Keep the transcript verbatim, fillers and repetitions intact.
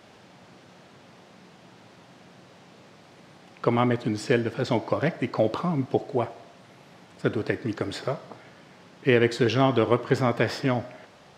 Comment mettre une selle de façon correcte et comprendre pourquoi ça doit être mis comme ça. Et avec ce genre de représentation